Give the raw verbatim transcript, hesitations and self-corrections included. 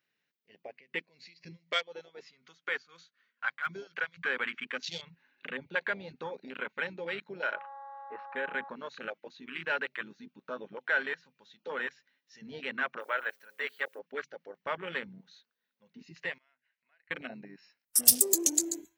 El paquete consiste en un pago de novecientos pesos a cambio del trámite de verificación, reemplacamiento y refrendo vehicular. Esquer reconoce la posibilidad de que los diputados locales opositores se nieguen a aprobar la estrategia propuesta por Pablo Lemus. Notisistema, Marc Hernández.